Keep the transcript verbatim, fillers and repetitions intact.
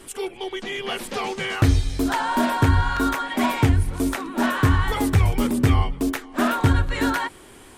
Scoop Movie D, let's go now. Oh, I wanna dance with somebody. Let's go, let's go. I wanna feel like